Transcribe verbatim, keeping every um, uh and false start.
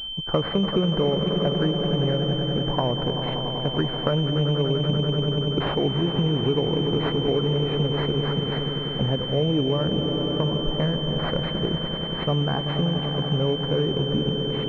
Accustomed to indulge every sneer in politics, every frenzy in religion, the soldiers knew little of the subordination of citizens, and had only learned, from apparent necessity, some maxims of military obedience.